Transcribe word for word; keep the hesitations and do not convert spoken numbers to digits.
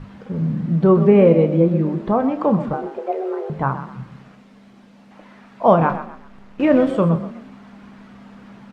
um, dovere di aiuto nei confronti dell'umanità. Ora, io non sono